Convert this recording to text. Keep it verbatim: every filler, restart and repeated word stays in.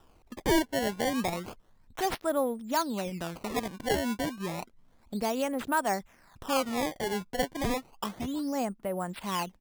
full of rainbows. Just little young rainbows that hadn't grown big yet. And Diana's mother told her it was broken off a hanging lamp they once had.